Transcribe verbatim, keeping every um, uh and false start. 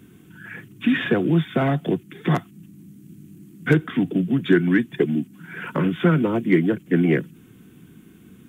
Tisa wosa kofa petrol kugu generator mu ansa na ade enya kenia